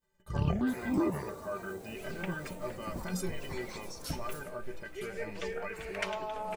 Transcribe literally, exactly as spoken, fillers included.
Carl Carter, the editor of a fascinating new book, Modern Architecture and the White Wall.